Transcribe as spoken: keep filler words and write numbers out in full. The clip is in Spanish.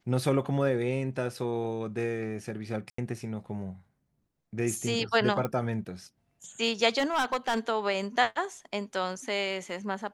No solo como de ventas o de servicio al cliente, sino como de Sí, distintos bueno, departamentos. sí, ya yo no hago tanto ventas, entonces es más